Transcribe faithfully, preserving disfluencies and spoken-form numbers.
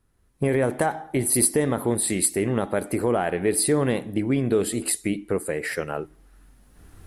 In realtà il sistema consiste in una particolare versione di Windows X P Professional.